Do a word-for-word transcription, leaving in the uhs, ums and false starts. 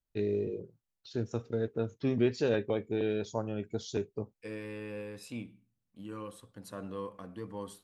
E senza fretta. Tu invece hai qualche sogno nel cassetto? Eh, sì, io sto pensando a due posti